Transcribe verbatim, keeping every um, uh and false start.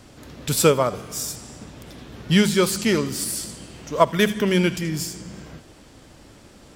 to serve others. Use your skills to uplift communities